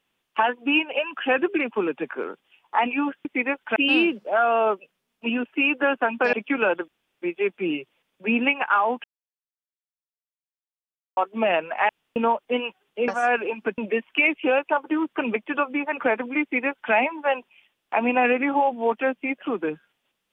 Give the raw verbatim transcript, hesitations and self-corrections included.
has been incredibly political. And you see the, see, uh, you see the, in particular, the B J P, wheeling out men. And, you know, in, in, in, in this case here, somebody who's convicted of these incredibly serious crimes. And, I mean, I really hope voters see through this.